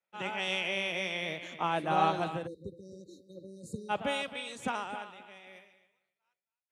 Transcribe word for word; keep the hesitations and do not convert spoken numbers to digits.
हैं, आला हज़रत के नवासे मिसाल हैं।